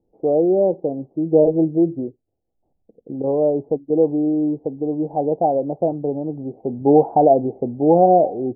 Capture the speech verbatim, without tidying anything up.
شوية كان في جهاز الفيديو اللي هو يسجلوا بيه يسجلوا بيه حاجات على مثلا برنامج بيحبوه، حلقة بيحبوها،